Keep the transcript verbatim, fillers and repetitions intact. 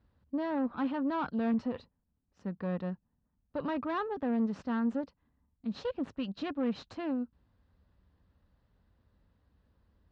"No, I have not learnt it," said Gerda, "but my grandmother understands it, and she can speak gibberish too."